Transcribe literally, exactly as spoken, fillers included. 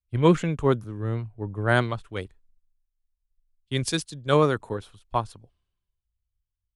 He motioned toward the room where Graham must wait. He insisted no other course was possible.